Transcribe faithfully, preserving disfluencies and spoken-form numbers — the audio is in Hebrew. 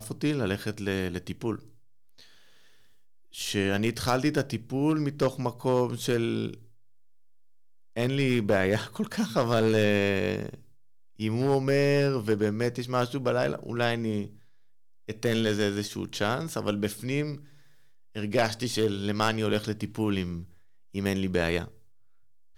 אותי ללכת לטיפול. שאני התחלתי את הטיפול מתוך מקום של אין לי בעיה כל כך, אבל uh, אם הוא אומר ובאמת יש משהו בלילה, אולי אני אתן לזה איזשהו צ'אנס, אבל בפנים הרגשתי של למה אני הולך לטיפול אם, אם אין לי בעיה.